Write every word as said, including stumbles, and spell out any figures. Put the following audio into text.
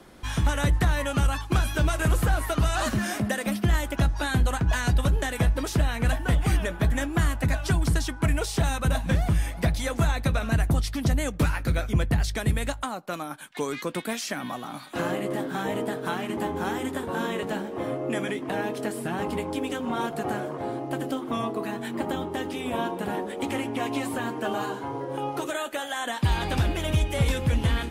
払いたいのならマスターまでのサンサバ誰が開いたかパンドラアートは誰があっても知らんがな何百年待ったか超久しぶりのシャーバだガキや若葉まだこっちくんじゃねえよバカが今確かに目があったなこういうことかシャマラン入れた入れた入れた入れた入れた眠り飽きた先で君が待ってた盾と矛が肩を抱き合ったら怒りが消え去ったら心からだ頭みなぎってゆくなん